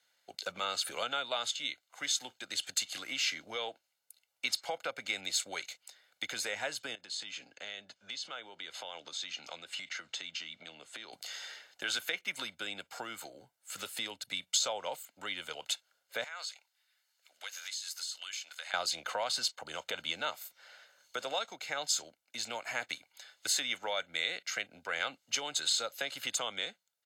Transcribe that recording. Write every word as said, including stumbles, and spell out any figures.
at Marsfield. I know last year Chris looked at this particular issue. Well, it's popped up again this week because there has been a decision, and this may well be a final decision on the future of T G Milner Field. There's effectively been approval for the field to be sold off, redeveloped for housing. Whether this is the solution to the housing crisis, probably not going to be enough. But the local council is not happy. The City of Ryde Mayor, Trenton Brown, joins us. Uh, thank you for your time, Mayor.